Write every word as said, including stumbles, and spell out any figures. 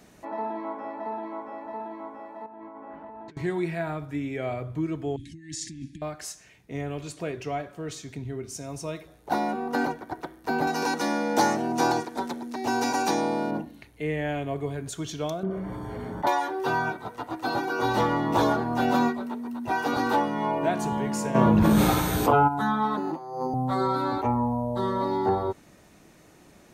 Here we have the uh, bootable box, and I'll just play it dry at first so you can hear what it sounds like. And I'll go ahead and switch it on. That's a big sound.